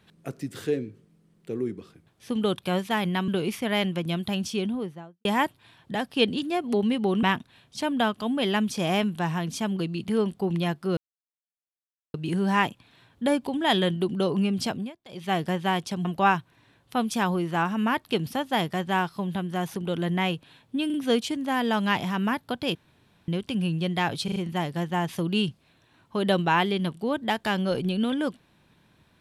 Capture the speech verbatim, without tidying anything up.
Xung đột kéo dài năm đội Israel và nhóm thánh chiến Hồi giáo Jihad đã khiến ít nhất bốn mươi tư mạng, trong đó có mười lăm trẻ em và hàng trăm người bị thương cùng nhà cửa bị hư hại. Đây cũng là lần đụng độ nghiêm trọng nhất tại Dải Gaza trong năm qua. Phong trào Hồi giáo Hamas kiểm soát Dải Gaza không tham gia xung đột lần này, nhưng giới chuyên gia lo ngại Hamas có thể nếu tình hình nhân đạo trên Dải Gaza xấu đi. Hội đồng Bảo an Liên Hợp Quốc đã ca ngợi những nỗ lực